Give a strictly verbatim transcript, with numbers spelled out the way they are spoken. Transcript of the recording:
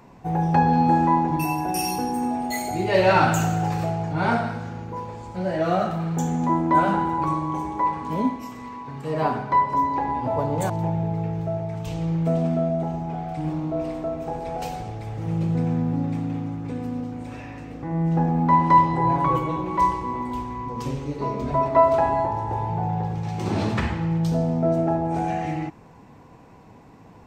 Nghĩ vậy à? Hả? Sao vậy đó? Hả? Ừ? Đây nào? Một con nhé.